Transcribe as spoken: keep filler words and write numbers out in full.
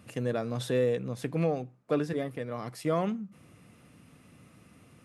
En general, no sé, no sé cómo, cuáles serían géneros. Acción,